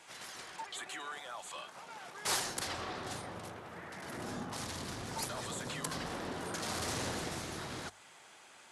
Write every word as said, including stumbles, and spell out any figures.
Securing Alpha. Alpha secure.